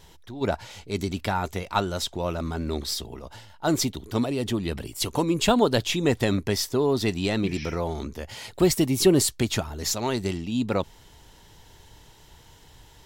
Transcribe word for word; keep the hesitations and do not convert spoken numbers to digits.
e dedicate alla scuola, ma non solo. Anzitutto, Maria Giulia Brizio, cominciamo da Cime tempestose di Emily Brontë, questa edizione speciale, Salone del Libro.